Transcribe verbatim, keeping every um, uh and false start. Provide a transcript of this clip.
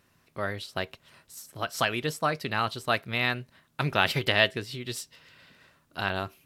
or just like sli- slightly disliked to now it's just like, man, I'm glad you're dead because you just I don't know.